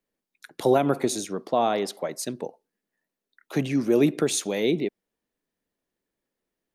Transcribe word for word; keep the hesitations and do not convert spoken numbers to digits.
Polemarchus's reply is quite simple. Could you really persuade